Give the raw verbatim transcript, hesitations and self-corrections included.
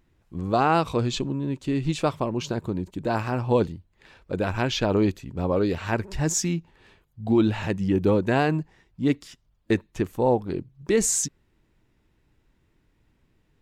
و خواهشمون اینه که هیچ وقت فراموش نکنید که در هر حالی و در هر شرایطی و برای هر کسی گل هدیه دادن یک اتفاق بسیار